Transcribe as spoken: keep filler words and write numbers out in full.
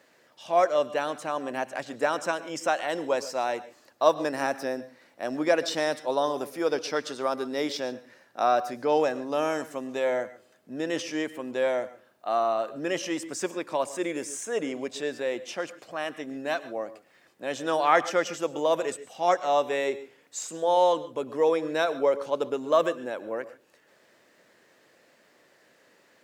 heart of downtown Manhattan, actually downtown East Side and West Side of Manhattan. And we got a chance, along with a few other churches around the nation, uh, to go and learn from their ministry, from their uh, ministry specifically called City to City, which is a church planting network. And as you know, our church, Church of the Beloved, is part of a small but growing network called the Beloved Network.